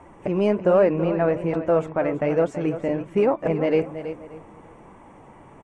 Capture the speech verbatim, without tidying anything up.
En mil novecientos cuarenta y dos se licenció en Derecho.